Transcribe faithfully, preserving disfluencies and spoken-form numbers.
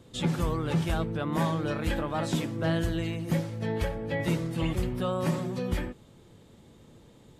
Con le chiappe a molle ritrovarsi belli di tutto.